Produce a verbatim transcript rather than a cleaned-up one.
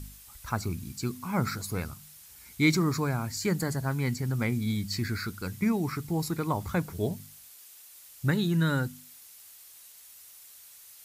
他就已经二十岁了。也就是说呀，现在在他面前的梅姨其实是个六十多岁的老太婆。梅姨呢